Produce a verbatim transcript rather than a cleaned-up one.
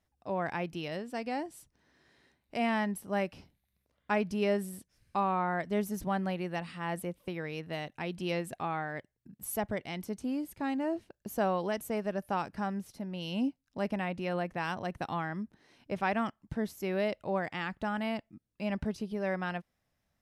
or ideas, I guess. And like ideas are, there's this one lady that has a theory that ideas are separate entities, kind of. So let's say that a thought comes to me, like an idea like that, like the arm. If I don't pursue it or act on it in a particular amount of